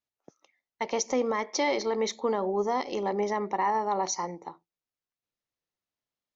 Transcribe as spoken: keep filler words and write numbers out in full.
Aquesta imatge és la més coneguda i la més emprada de la santa.